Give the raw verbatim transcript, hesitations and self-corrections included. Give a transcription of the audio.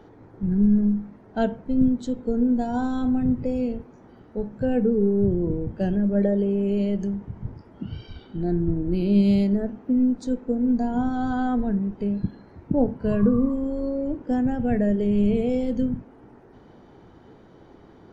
నన్ను అర్పించుకుందామంటే ఒక్కడు కనబడలేదు. నన్ను నేనర్పించుకుందామంటే ఒక్కడు కనబడలేదు.